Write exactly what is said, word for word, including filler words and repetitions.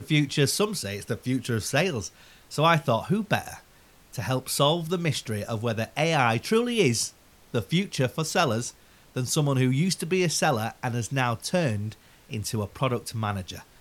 future, some say it's the future of sales. So I thought, who better to help solve the mystery of whether A I truly is the future for sellers than someone who used to be a seller and has now turned into a product manager.